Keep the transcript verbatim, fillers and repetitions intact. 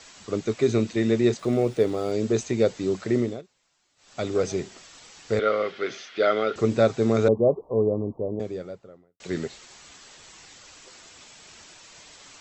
Pronto que es un thriller y es como tema investigativo criminal, algo así. Pero pues ya más, contarte más allá, obviamente dañaría la trama del thriller.